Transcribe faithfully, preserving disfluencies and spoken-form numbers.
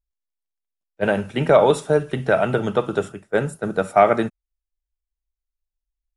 Wenn ein Blinker ausfällt, blinkt der andere mit doppelter Frequenz, damit der Fahrer den